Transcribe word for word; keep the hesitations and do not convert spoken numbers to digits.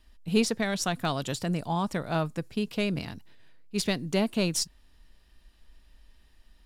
He's a parapsychologist and the author of The P K Man. He spent decades